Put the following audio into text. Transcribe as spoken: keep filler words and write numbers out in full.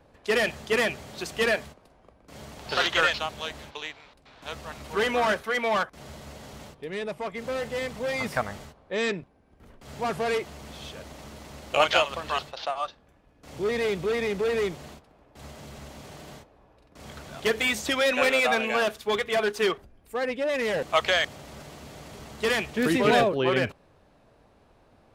Get in, get in, just get in. Try to get in. Stop like bleeding. Three more, three more. Get me in the fucking bird game, please. I'm coming. In. Come on, Freddy. Shit. Watch out for the front facade. Bleeding, bleeding, bleeding. Get these two in, Winnie, and then lift. We'll get the other two. Freddy, get in here. Okay. Get in. Juicy, load. Load in.